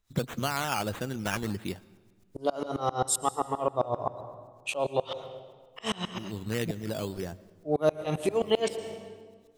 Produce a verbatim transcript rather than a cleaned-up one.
انت بتسمعها علشان المعاني اللي فيها. لا ده انا اسمعها النهارده ان شاء الله. اغنيه جميله قوي يعني. وكان في اغنيه